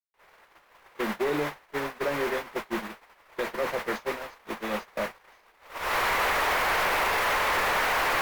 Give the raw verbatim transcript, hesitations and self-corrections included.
El duelo fue un gran evento público que atrajo a personas de todas partes.